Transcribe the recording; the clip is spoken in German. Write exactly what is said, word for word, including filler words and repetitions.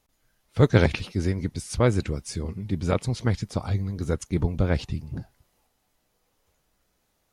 Völkerrechtlich gesehen gibt es zwei Situationen, die Besatzungsmächte zur eigenen Gesetzgebung berechtigen.